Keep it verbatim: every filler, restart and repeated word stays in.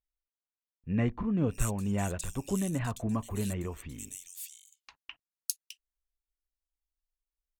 Naikuru nĩyo taũni ya gatatũ kũneneha kuma kũrĩ Nairobi.